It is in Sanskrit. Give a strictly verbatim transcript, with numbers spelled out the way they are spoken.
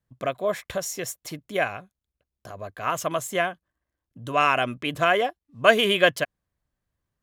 प्रकोष्ठस्य स्थित्या तव का समस्या? द्वारं पिधाय बहिः गच्छ।